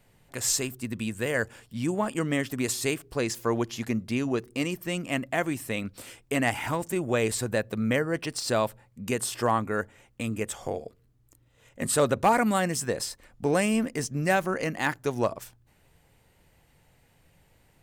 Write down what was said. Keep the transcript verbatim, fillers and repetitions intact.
a safety to be there. You want your marriage to be a safe place for which you can deal with anything and everything in a healthy way so that the marriage itself gets stronger and gets whole. And so the bottom line is this: blame is never an act of love.